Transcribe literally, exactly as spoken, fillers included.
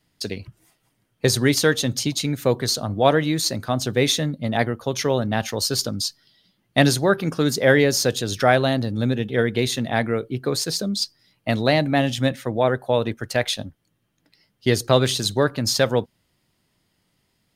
His research and teaching focus on water use and conservation in agricultural and natural systems, and his work includes areas such as dryland and limited irrigation agro-ecosystems and land management for water quality protection. He has published his work in several